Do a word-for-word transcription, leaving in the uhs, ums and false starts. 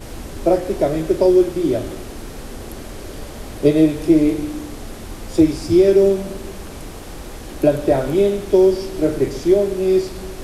prácticamente todo el día, en el que se hicieron planteamientos, reflexiones,